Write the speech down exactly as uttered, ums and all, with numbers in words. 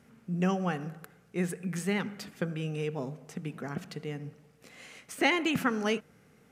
No one is exempt from being able to be grafted in. Sandy from Lake